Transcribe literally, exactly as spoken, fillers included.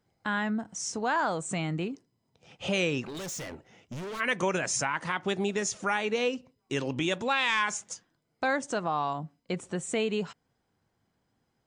I'm swell, Sandy. Hey, listen, you want to go to the sock hop with me this Friday? It'll be a blast. First of all, it's the Sadie